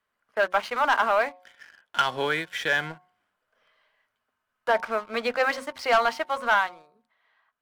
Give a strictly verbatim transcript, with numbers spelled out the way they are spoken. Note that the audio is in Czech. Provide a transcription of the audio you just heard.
Filipa Šimona, ahoj. Ahoj všem. Tak my děkujeme, že jsi přijal naše pozvání.